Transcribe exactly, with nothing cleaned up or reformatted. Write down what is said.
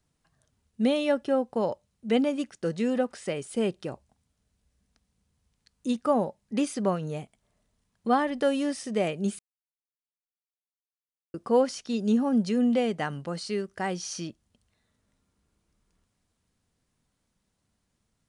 名誉教皇ベネディクトじゅうろくせい逝去。以降リスボンへワールドユースデーにせん公式日本巡礼団募集開始。